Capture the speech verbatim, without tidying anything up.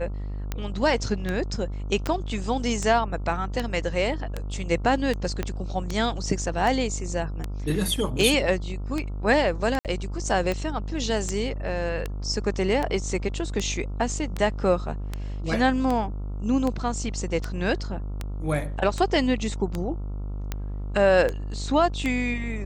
on doit être neutre, et quand tu vends des armes par intermédiaire, tu n'es pas neutre parce que tu comprends bien où c'est que ça va aller ces armes. Mais bien sûr, bien sûr. Et euh, du coup, ouais, voilà. Et du coup, ça avait fait un peu jaser euh, ce côté-là, et c'est quelque chose que je suis assez d'accord. Ouais, Finalement, nous, nos principes, c'est d'être neutre. ouais, Alors, soit tu es neutre jusqu'au bout, euh, soit tu